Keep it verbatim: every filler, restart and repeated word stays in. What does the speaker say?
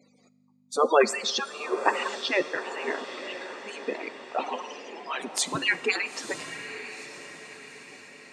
Something like they show you a hatchet earlier. They're leaving. Oh, I didn't see when they're getting to the